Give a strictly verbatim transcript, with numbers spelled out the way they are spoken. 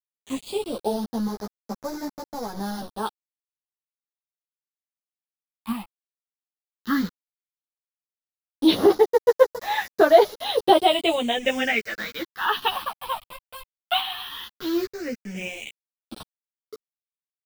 走る王様がそこのことはなんだ。はい。はい。それ、ダジャレでもなんでもないじゃないですか。えー、そうですね。